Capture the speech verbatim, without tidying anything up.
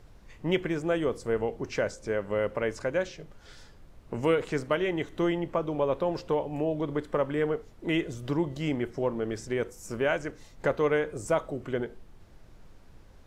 не признает своего участия в происходящем. В Хизбалле никто и не подумал о том, что могут быть проблемы и с другими формами средств связи, которые закуплены